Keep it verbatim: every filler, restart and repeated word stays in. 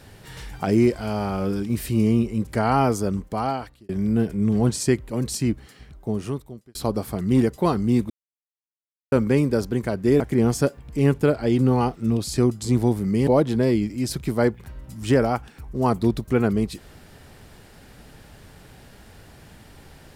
aí, a, enfim, em, em casa, no parque, no, onde, se, onde se, conjunto com o pessoal da família, com amigos, também das brincadeiras, a criança entra aí no, no seu desenvolvimento, pode, né? E isso que vai gerar um adulto plenamente